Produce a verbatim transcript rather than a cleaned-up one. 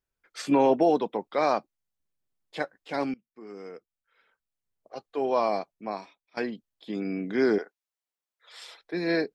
スノーボードとか、キャ、キャンプ、あとは、まあ、ハイキング、で、